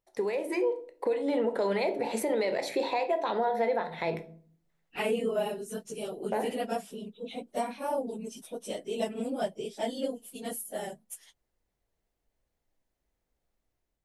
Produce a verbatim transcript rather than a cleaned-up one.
توازن كل المكونات بحيث ان ما يبقاش في حاجه طعمها غريب عن حاجه. ايوه بالظبط كده، والفكره صح. بقى في الملح بتاعها، وان انتي تحطي قد ايه ليمون وقد ايه خل. وفي ناس